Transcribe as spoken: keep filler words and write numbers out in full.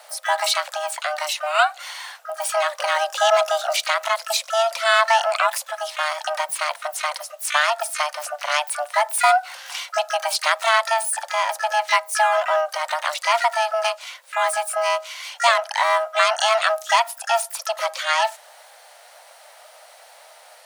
Das bürgerschaftliches Engagement. Und das sind auch genau die Themen, die ich im Stadtrat gespielt habe in Augsburg. Ich war in der Zeit von zweitausendzwei bis zweitausenddreizehn vierzehn Mitglied des Stadtrates der S P D-Fraktion und äh, dort auch stellvertretende Vorsitzende. Ja, und äh, mein Ehrenamt jetzt ist die Partei